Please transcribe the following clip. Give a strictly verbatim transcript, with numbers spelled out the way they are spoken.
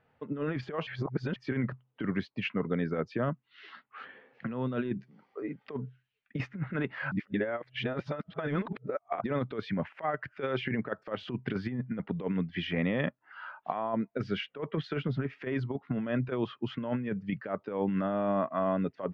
но нали, все още са класифицирани като терористична организация. Но, нали, и то истина, нали, дифилия, т.е. има факт, ще видим как това ще се отрази на подобно движение, а, защото всъщност нали, Facebook в момента е основният двигател на, а, на това